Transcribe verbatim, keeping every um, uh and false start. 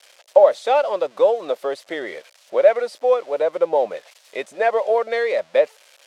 or a shot on the goal in the first period. Whatever the sport, whatever the moment, it's never ordinary at Bet.